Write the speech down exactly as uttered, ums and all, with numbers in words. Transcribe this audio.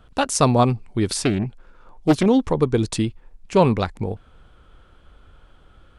That someone, we have seen, was in all probability John Blackmore.